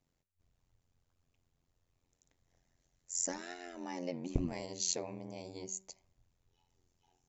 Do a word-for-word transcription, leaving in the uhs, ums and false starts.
самая любимая еще у меня есть